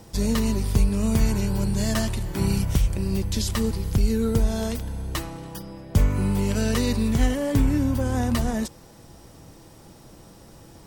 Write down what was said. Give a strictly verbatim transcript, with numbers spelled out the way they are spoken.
Anything or anyone that I could be, and it just wouldn't feel right. Never didn't have you by my side.